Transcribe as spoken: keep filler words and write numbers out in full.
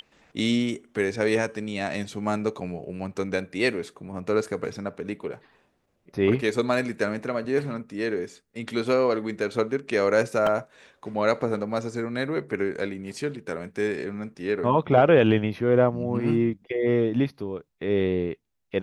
Y, pero esa vieja tenía en su mando como un montón de antihéroes, como son todos los que aparecen en la película. Porque Sí, esos manes literalmente la mayoría son antihéroes. Incluso el Winter Soldier, que ahora está como ahora pasando más a ser un héroe, pero al inicio literalmente era un antihéroe. no, claro, y al inicio era Ujú. muy que listo, eh, era